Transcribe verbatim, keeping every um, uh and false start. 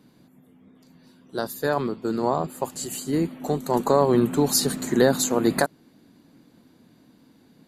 La ferme Benoît, fortifiée, compte encore une tour circulaire sur les quatre.